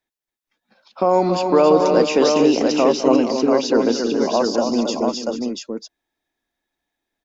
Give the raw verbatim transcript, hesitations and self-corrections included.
Homes, roads, electricity, and telephone and sewer services were also being short.